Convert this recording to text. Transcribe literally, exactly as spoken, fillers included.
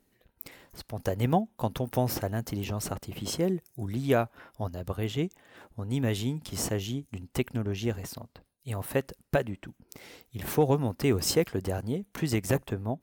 Spontanément, quand on pense à l'intelligence artificielle, ou l'I A en abrégé, on imagine qu'il s'agit d'une technologie récente. Et en fait, pas du tout. Il faut remonter au siècle dernier, plus exactement